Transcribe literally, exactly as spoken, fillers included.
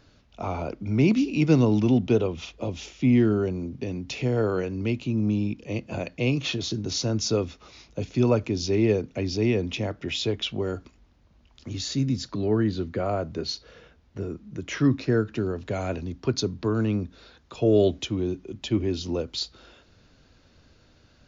uh, maybe even a little bit of, of fear and, and terror, and making me uh, anxious in the sense of, I feel like Isaiah, Isaiah in chapter six, where you see these glories of God, this the the true character of God, and he puts a burning coal to his, to his lips.